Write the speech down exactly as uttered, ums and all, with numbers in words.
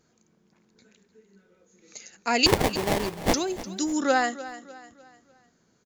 алиса говорит джой дура